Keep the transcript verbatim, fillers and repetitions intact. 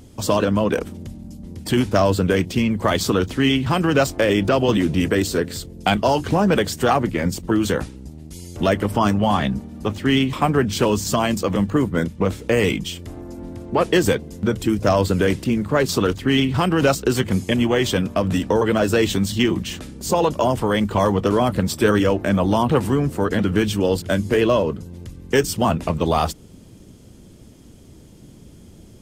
Automotive. two thousand eighteen Chrysler three hundred S A W D Basics, an all-climate extravagance cruiser. Like a fine wine, the three hundred shows signs of improvement with age. What is it? The two thousand eighteen Chrysler three hundred S is a continuation of the organization's huge, solid offering car with a rockin' stereo and a lot of room for individuals and payload. It's one of the last